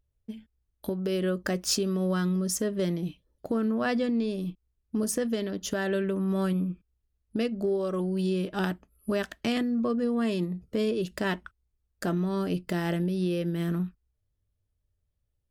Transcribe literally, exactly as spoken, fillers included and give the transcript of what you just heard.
obedo ka cimo wang Museveni kun waco ni Museveni ochwalo lumony me guro wiye ot wek en Bobi Wine pe ikat ka mo i kare me yer meno.